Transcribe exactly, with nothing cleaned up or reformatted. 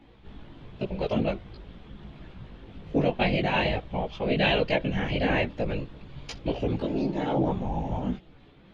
แต่ผมก็ต้องแบบพูดออกไปให้ได้ครับพอเขาให้ได้เราแก้ปัญหาให้ได้แต่มันบางคนก็มีเงาอะหมอ